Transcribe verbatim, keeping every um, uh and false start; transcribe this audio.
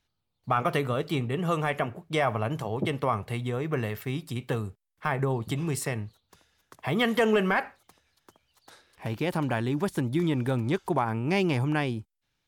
Bạn có thể gửi tiền đến hơn hai trăm quốc gia và lãnh thổ trên toàn thế giới với lệ phí chỉ từ hai đô chín mươi cent. Hãy nhanh chân lên Matt! Hãy ghé thăm đại lý Western Union gần nhất của bạn ngay ngày hôm nay